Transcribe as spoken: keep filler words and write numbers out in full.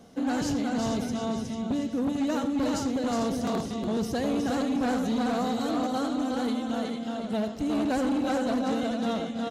نشناسا بگویم بشناسا حسینم مزینا قتیلا